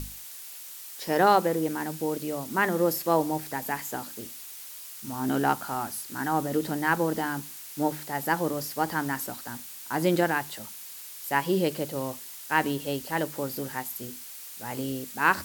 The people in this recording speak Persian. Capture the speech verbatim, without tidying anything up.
چرا آبروی منو بردی و منو رسوا و مفتضح ساختی؟ مانولاکاس، من آبروتو نبردم، مفتضح و رسواتم نساختم. از اینجا رد شو. صحیحه که تو قوی هیکل و پرزور هستی، ولی بخت